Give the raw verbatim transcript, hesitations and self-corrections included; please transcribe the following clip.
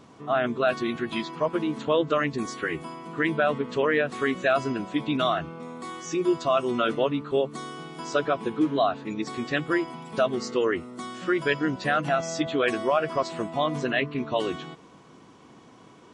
I am glad to introduce property twelve Dorrington Street, Greenvale, Victoria three thousand fifty-nine. Single title, no body corp. Soak up the good life in this contemporary, double-story, three-bedroom townhouse situated right across from Ponds and Aitken College.